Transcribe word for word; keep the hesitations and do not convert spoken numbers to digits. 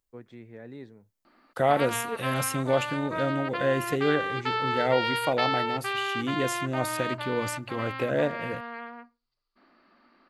Ou de realismo? Caras, é assim, eu gosto, eu não, é, isso aí eu, eu eu já ouvi falar, mas não assisti, e assim, uma série que eu, assim, que eu até, é,